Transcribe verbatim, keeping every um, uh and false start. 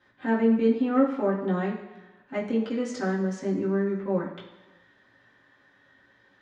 Having been here a fortnight, I think it is time I sent you a report.